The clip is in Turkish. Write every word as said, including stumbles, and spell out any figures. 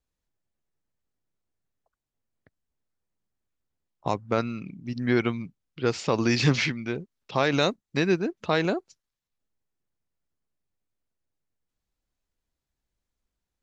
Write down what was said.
Abi ben bilmiyorum. Biraz sallayacağım şimdi. Tayland. Ne dedin? Tayland?